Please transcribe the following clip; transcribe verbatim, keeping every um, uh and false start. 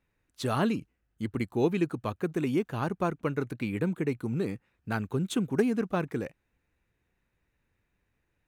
Jolly! இப்படி கோவிலுக்கு பக்கத்துலயே கார் பார்க் பண்றதுக்கு இடம் கிடைக்கும்னு நான் கொஞ்சம் கூட எதிர்பார்க்கல.